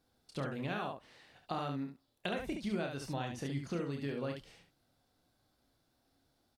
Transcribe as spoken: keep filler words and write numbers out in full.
starting out. Um, and I think you have this mindset. You clearly do. Like,